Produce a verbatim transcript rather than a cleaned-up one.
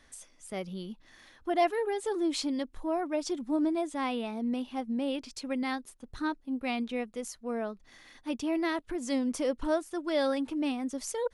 said he, "whatever resolution a poor wretched woman as I am may have made to renounce the pomp and grandeur of this world, I dare not presume to oppose the will and commands of so